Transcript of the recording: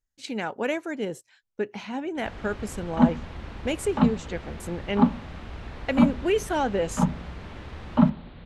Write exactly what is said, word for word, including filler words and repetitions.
reaching out, whatever it is, but having that purpose in life makes a huge difference, and and, I mean, we saw this